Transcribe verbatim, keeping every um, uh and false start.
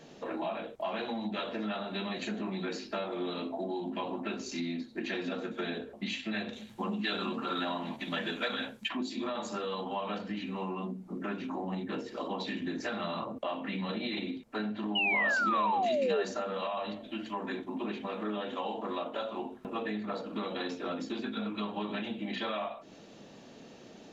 mare. Avem de asemenea lângă noi centru universitar cu facultăți specializate pe discipline condiția de lucrare le-am amintit mai devreme și cu siguranță vom avea sprijinul întregii comunități, a Consiliului Județean, a primăriei, pentru a asigura logistica necesară a instituțiilor de cultură și mă refer aici la operă, la teatru, toată infrastructura care este la dispoziție, pentru că vor veni în Timișoara